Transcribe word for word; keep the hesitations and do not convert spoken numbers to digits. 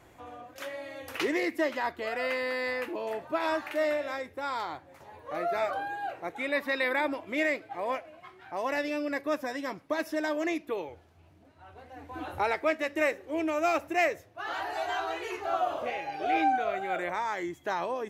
Y dice, ya queremos pastel, ahí está. Ahí está. Aquí le celebramos. Miren, ahora, ahora digan una cosa, digan, pásela bonito. A la cuenta de tres. Uno, dos, tres. ¡Pásela bonito! ¡Qué lindo, señores! Ahí está, hoy.